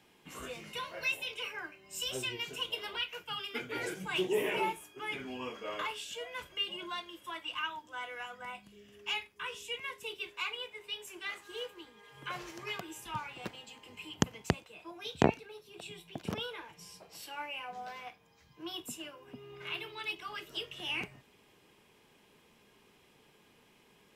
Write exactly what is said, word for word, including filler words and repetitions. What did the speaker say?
Don't listen to her. She shouldn't have taken the microphone in the first place. Yes, but I shouldn't have made you let me fly the owl bladder outlet. And I shouldn't have taken any of the things you guys gave me. I'm really sorry I made you compete for the ticket. But we tried to make you choose between us. Sorry, Owlette. Me too. I don't want to go if you care.